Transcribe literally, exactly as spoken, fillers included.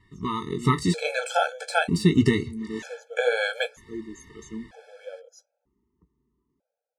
var faktisk en neutral betegnelse i dag. Øh, men